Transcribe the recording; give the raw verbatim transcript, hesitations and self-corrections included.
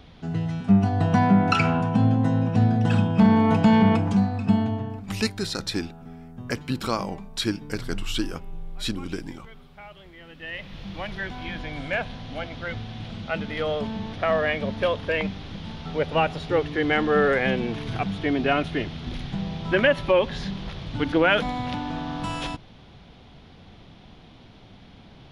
Pligte sig til at bidrage til at reducere sine udledninger. One group using meth, one group under the old power angle tilt thing with lots of strokes to remember and upstream and downstream. The meth folks would go out